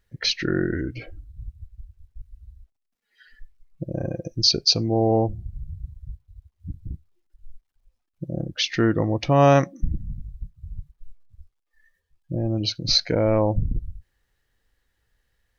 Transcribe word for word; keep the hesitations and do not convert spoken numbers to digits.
extrude, uh, insert some more, uh, extrude one more time, and I'm just going to scale